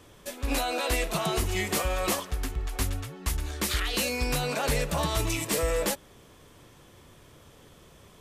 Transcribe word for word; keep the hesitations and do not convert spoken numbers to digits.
Nangali punky girl. Hi, nangali punky girl.